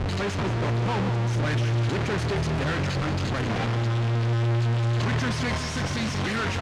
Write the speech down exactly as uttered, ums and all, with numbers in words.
facebook.com slash Retro Sticks Garage Funk Radio. Retro Sticks sixties Garage